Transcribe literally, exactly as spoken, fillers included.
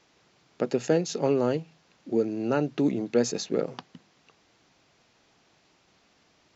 but the fans online were none too impressed as well